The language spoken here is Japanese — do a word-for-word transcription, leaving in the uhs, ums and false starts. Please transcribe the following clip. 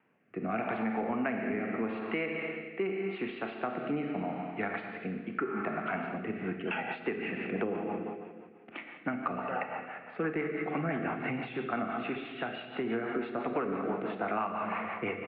っていうのをあらかじめこうオンラインで予約をして、で出社した時にその予約した席に行くみたいな感じの手続きをしてるんですけど、なんかそれでこの間先週かな、出社して予約したところに行こうとしたら、え